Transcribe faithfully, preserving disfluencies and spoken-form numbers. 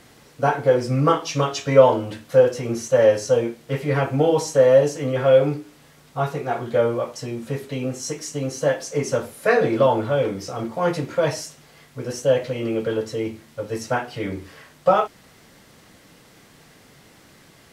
that goes much, much beyond thirteen stairs. So if you have more stairs in your home, I think that would go up to fifteen, sixteen steps. It's a very long hose. I'm quite impressed with the stair cleaning ability of this vacuum. But